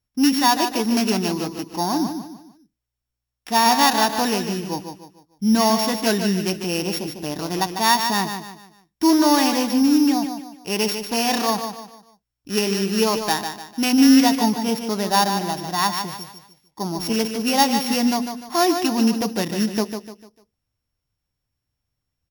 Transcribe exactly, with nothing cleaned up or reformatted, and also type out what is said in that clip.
Ni sabe que es medio neuroticón. Cada rato le digo, no se te olvide que eres el perro de la casa. Tú no eres niño, eres perro. Y el idiota me mira con gesto de darme las gracias, como si le estuviera diciendo, ¡ay, qué bonito perrito!